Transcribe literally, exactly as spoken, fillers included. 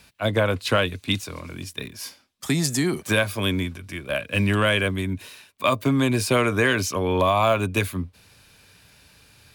I got to try your pizza one of these days. Please do. Definitely need to do that. And you're right. I mean, up in Minnesota, there's a lot of different